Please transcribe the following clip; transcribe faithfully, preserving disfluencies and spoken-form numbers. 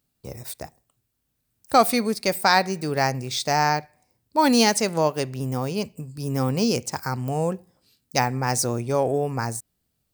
گرفتند. کافی بود که فردی دوراندیشتر با نیت واقع بینانه تأمل در مزایا و مز...